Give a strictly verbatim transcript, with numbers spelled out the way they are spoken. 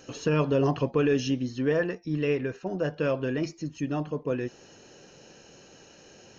Précurseur de l'anthropologie visuelle, il est le fondateur de l'Institut d'anthropologie.